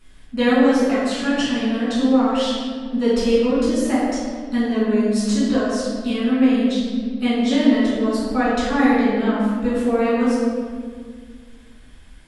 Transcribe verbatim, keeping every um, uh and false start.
There was extra china to wash, the table to set, and the rooms to dust and arrange, and Janet was quite tired enough before I was